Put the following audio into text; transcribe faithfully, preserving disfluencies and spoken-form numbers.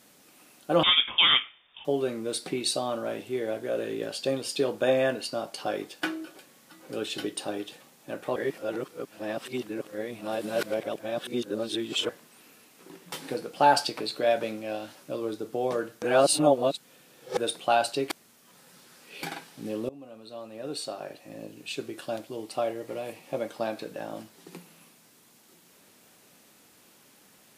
I don't holding this piece on right here. I've got a uh, stainless steel band. It's not tight. It really should be tight. And probably because the plastic is grabbing, uh, in other words, the board. This plastic and the aluminum is on the other side, and it should be clamped a little tighter, but I haven't clamped it down.